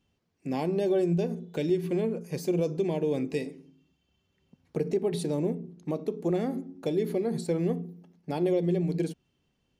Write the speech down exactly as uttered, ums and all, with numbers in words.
ನಾಣ್ಯಗಳಿಂದ ಖಲೀಫನ ಹೆಸರು ರದ್ದು ಮಾಡುವಂತೆ ಪ್ರತಿಭಟಿಸಿದನು ಮತ್ತು ಪುನಃ ಖಲೀಫನ ಹೆಸರನ್ನು ನಾಣ್ಯಗಳ ಮೇಲೆ ಮುದ್ರಿಸ